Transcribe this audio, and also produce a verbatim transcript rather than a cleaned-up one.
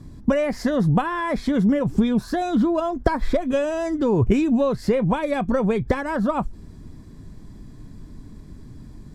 Preços baixos, meu filho. São João tá chegando e você vai aproveitar as ofertas.